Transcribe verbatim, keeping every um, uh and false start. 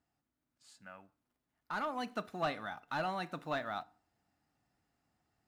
Snow. I don't like the polite route. I don't like the polite route.